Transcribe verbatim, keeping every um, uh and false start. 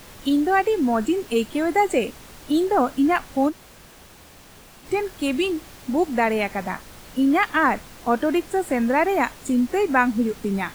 ᱤᱧ ᱫᱚ ᱟᱹᱰᱤ ᱢᱚᱡᱤᱧ ᱟᱹᱭᱠᱟᱹᱣᱮᱫᱟ ᱡᱮ ᱤᱧ ᱫᱚ ᱤᱧᱟᱹᱜ ᱯᱷᱳᱱ ᱢᱤᱫᱴᱮᱱ ᱠᱮᱵᱤᱧ ᱵᱩᱠ ᱫᱟᱲᱮ ᱟᱠᱟᱫᱟ ᱾ ᱤᱧᱟᱹᱜ ᱟᱨ ᱚᱴᱳ ᱨᱤᱠᱥᱟ ᱥᱮᱸᱫᱽᱨᱟ ᱨᱮᱭᱟᱜ ᱪᱤᱱᱛᱟᱹᱭ ᱵᱟᱝ ᱦᱩᱭᱩᱜ ᱛᱤᱧᱟ ᱾